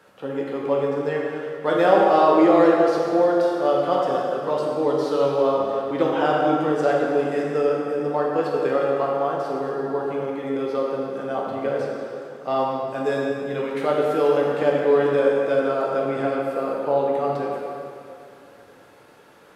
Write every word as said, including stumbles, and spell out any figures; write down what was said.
Trying to get code plugins in there. Right now, uh, we are able to support uh, content across the board, so uh, we don't have blueprints actively in the in the marketplace, but they are in the pipeline, so we're, we're working on getting those up and, and out to you guys. Um, and then, you know, we've tried to fill every category that that, uh, that we have uh, quality content